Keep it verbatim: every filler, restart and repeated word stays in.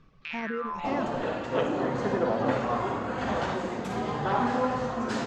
How did it happen?